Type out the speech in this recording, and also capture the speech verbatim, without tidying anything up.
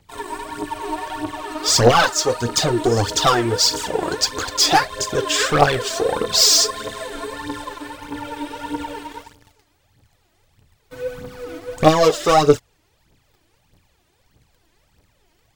So that's what the Temple of Time is for, to protect the Triforce. Well, if uh, the